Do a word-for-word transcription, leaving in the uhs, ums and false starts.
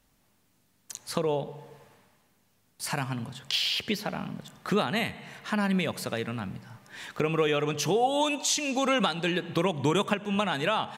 서로 사랑하는 거죠. 깊이 사랑하는 거죠. 그 안에 하나님의 역사가 일어납니다. 그러므로 여러분, 좋은 친구를 만들도록 노력할 뿐만 아니라